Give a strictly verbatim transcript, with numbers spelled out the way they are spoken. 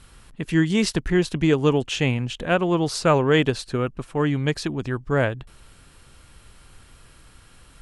If your yeast appears to be a little changed, add a little saleratus to it before you mix it with your bread.